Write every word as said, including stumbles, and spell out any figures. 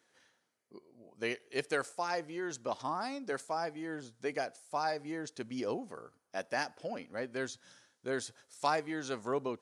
They, if they're five years behind, they're five years, they got five years to be over at that point, right? There's, there's five years of Robo